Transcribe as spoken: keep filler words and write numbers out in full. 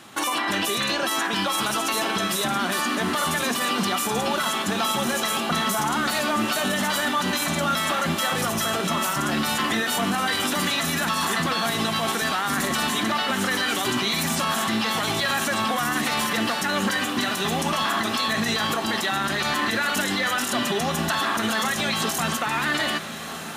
Mentir, mi copla no pierde viajes, es porque la esencia pura se la puse en el mensaje. Donde llega de motivan porque arriba un personaje. Y después nada hizo mi vida y por el reino postreraje. Mi copla cree en el bautizo y que cualquiera se escuaje. Y ha tocado frente al duro con miles de atropellajes, tirando y llevando puta al rebaño y sus pastajes.